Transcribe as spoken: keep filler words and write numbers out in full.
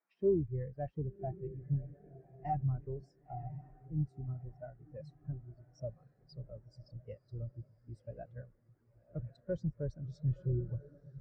show you here is actually the fact that you can add modules um, into modules that already exist, kind of using submodules. So this is a Git, so don't be confused by that term. Okay, so first things first, I'm just going to show you what